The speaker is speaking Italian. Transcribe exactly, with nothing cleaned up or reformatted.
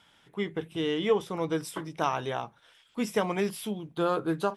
qui perché io sono del sud Italia. Qui stiamo nel sud del Giappone.